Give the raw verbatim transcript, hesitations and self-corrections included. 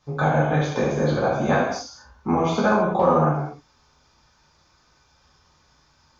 encara restes desgraciats, mostreu coronant.